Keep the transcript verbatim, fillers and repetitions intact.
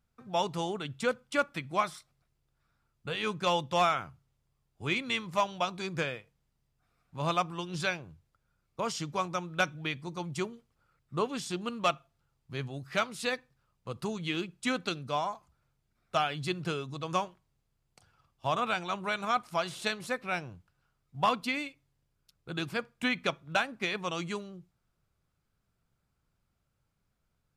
Bảo thủ để chết chết thì Watts đã yêu cầu tòa hủy niêm phong bản tuyên thệ, và họ lập luận rằng có sự quan tâm đặc biệt của công chúng đối với sự minh bạch về vụ khám xét và thu giữ chưa từng có tại dinh thự của Tổng thống. Họ nói rằng ông Reinhart phải xem xét rằng báo chí đã được phép truy cập đáng kể vào nội dung